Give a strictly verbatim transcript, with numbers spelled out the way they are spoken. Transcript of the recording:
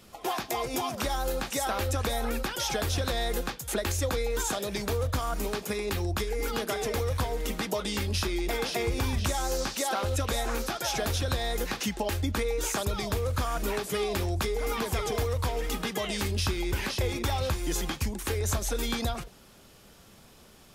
Hey, girl, start to bend, stretch your leg, flex your waist. I know the work hard, no pain, no gain. You got to work out, keep the body in shape. Hey, girl, start to bend, stretch your leg, keep up the pace. I know the work hard, no pain, no gain. You got to work out, keep the body in shape. Hey, girl, you see the cute face of Selena?